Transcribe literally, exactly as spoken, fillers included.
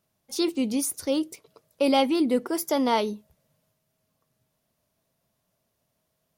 Le chef-lieu administratif du district est la ville de Kostanay.